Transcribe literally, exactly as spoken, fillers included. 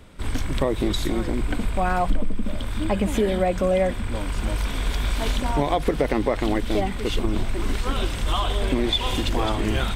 You probably can't see anything. Wow. I can see the red glare. Well, I'll put it back on black and white then. Yeah. Put it on. Wow.